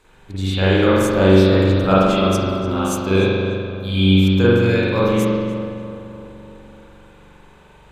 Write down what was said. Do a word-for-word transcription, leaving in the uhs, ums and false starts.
Dzisiaj rok zdaje się jakiś dwa tysiące piętnasty i wtedy od